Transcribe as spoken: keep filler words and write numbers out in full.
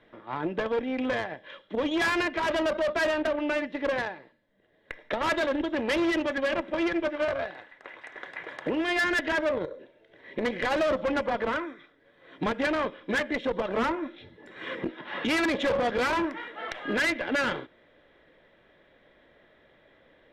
அந்த வரி இல்ல, பொய்யான காதல தோத்தா ஏன்டா உன்ன அடிச்சுக்கிற? காதல் என்பது மெய் என்பது வேற, பொய் என்பது வேற. உண்மையான காதல். இன்னைக்கு காலைல ஒரு பொண்ணை பாக்குறான், மத்தியானம் மேட்ரி ஷோ பாக்குறான், ஈவினிங் ஷோ பாக்குறான், நைட்